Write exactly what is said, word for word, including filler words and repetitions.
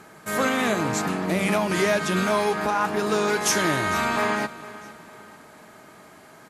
Friends ain't on the edge of no popular trend.